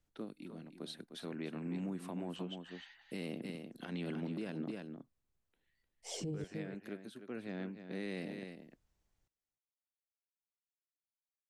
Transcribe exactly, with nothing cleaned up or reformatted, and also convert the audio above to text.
y bueno, pues se, se volvieron muy famosos eh, eh, a nivel mundial, ¿no? Sí, Super Heaven, creo que Super Heaven eh,